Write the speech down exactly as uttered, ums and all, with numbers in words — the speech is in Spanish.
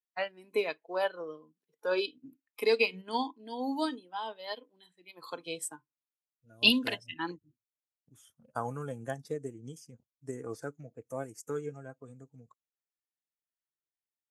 Totalmente de acuerdo. Estoy, creo que no, no hubo ni va a haber una serie mejor que esa. No, Impresionante. Claro. A uno le engancha desde el inicio. De, o sea, como que toda la historia uno le va cogiendo como